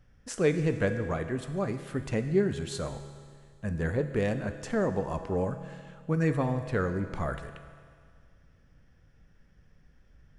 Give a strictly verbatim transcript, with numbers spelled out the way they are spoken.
This lady had been the writer's wife for ten years or so, and there had been a terrible uproar when they voluntarily parted.